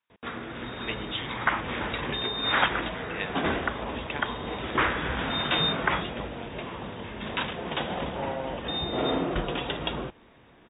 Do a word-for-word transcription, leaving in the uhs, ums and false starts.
Medici, Henri quatre, sinon